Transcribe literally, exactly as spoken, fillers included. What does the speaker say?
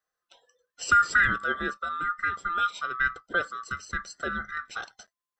So soon there has been little information about the presence of substellar impact.